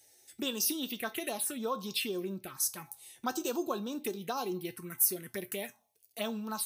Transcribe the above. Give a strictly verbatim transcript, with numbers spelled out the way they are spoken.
Bene, significa che adesso io ho dieci euro in tasca, ma ti devo ugualmente ridare indietro un'azione, perché è una